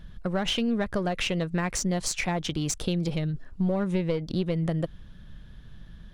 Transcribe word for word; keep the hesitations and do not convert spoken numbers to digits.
A rushing recollection of Maxineff's tragedies came to him, more vivid even than the